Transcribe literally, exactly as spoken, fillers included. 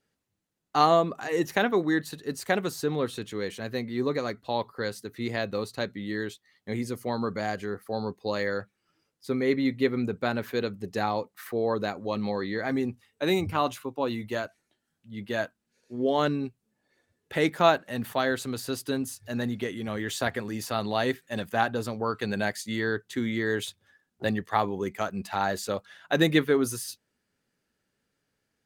Um, I it's kind of a weird sit it's kind of a similar situation. I think you look at, like, Paul Chryst, if he had those type of years, you know, he's a former Badger, former player, so maybe you give him the benefit of the doubt for that one more year. I mean, I think in college football, you get you get one pay cut and fire some assistants, and then you get, you know, your second lease on life, and if that doesn't work in the next year, two years, then you're probably cutting ties. So, I think if it was this